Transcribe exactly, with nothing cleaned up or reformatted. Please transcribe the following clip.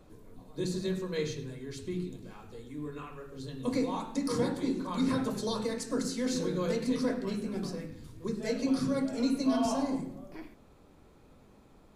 This is information that you're speaking about, that you are not representing okay, the flock. Okay, correct me. We have the flock experts here, sir. They can correct anything I'm saying. They can correct anything I'm saying.